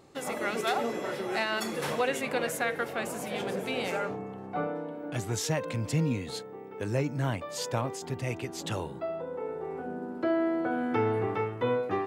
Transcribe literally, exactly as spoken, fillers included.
As he grows up, and what is he going to sacrifice as a human being? As the set continues, the late night starts to take its toll.